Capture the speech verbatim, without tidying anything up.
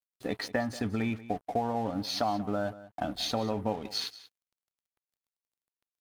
extensively for choral ensemble and solo voice.